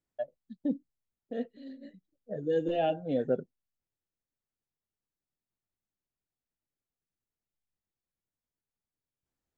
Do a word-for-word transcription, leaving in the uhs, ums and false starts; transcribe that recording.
ऐसे ऐसे आदमी है सर।